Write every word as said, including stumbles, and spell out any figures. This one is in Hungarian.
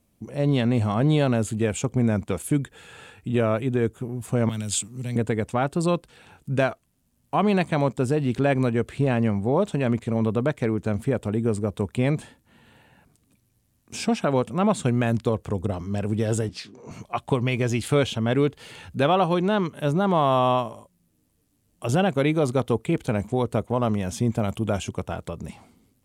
ennyien, néha annyian, ez ugye sok mindentől függ, így a idők folyamán ez rengeteget változott, de ami nekem ott az egyik legnagyobb hiányom volt, hogy amikor oda bekerültem fiatal igazgatóként, sose volt, nem az, hogy mentorprogram, mert ugye ez egy, akkor még ez így föl sem merült, de valahogy nem, ez nem a, a zenekar igazgatók képtelenek voltak valamilyen szinten a tudásukat átadni.